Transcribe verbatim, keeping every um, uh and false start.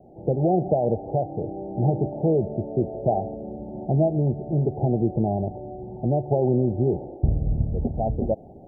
that won't bow to pressure and has the courage to speak facts. And that means independent economics. And that's why we need you.